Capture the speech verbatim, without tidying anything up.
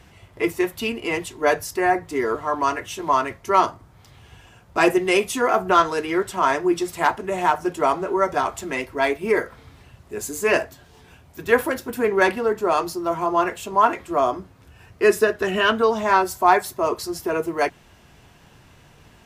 a fifteen inch Red Stag Deer harmonic shamanic drum. By the nature of nonlinear time, we just happen to have the drum that we're about to make right here. This is it. The difference between regular drums and the harmonic shamanic drum is that the handle has five spokes instead of the regular.